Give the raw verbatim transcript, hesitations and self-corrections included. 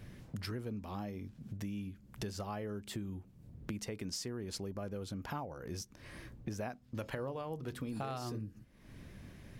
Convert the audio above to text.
driven by the desire to be taken seriously by those in power. Is is that the parallel between this um, and...